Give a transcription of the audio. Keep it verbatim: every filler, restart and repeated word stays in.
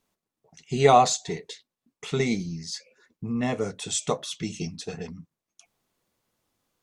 He asked it, please, never to stop speaking to him.